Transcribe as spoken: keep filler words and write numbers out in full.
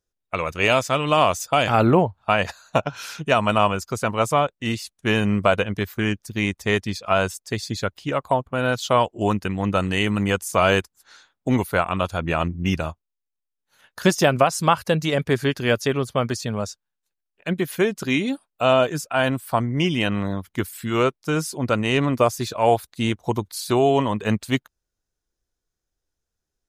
Hallo Andreas, hallo Lars, hi. Hallo. Hi. Ja, mein Name ist Christian Bresser. Ich bin bei der M P Filtri tätig als technischer Key Account Manager und im Unternehmen jetzt seit ungefähr anderthalb Jahren wieder. Christian, was macht denn die M P Filtri? Erzähl uns mal ein bisschen was. M P Filtri äh, ist ein familiengeführtes Unternehmen, das sich auf die Produktion und Entwicklung